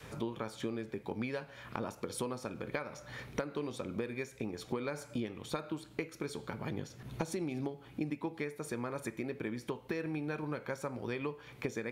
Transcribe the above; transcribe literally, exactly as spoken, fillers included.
dos raciones de comida a las personas albergadas, tanto en los albergues, en escuelas y en los Atus, expresó Cabañas. Asimismo, indicó que esta semana se tiene previsto terminar una casa modelo que será